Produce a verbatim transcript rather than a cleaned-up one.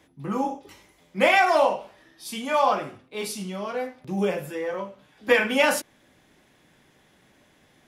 Blu, nero! Signori e signore, due a zero per mia